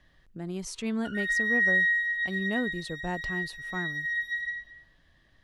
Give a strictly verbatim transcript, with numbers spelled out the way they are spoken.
Many a streamlet makes a river, and you know these are bad times for farmers.